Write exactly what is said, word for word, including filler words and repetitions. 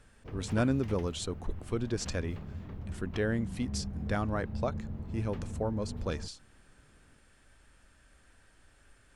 There was none in the village so quick-footed as Teddy, and for daring feats and downright pluck, he held the foremost place.